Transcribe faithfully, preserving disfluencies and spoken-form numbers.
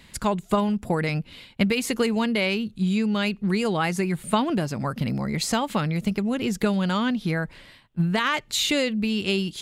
It's called phone porting. And basically one day you might realize that your phone doesn't work anymore, your cell phone. You're thinking, what is going on here? That should be a